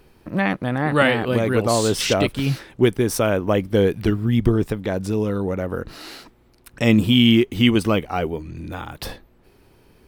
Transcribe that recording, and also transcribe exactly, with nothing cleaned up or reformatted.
Nah, nah, nah, right, nah, like, like with all this sticky. stuff, with this uh, like the the rebirth of Godzilla or whatever, and he he was like, I will not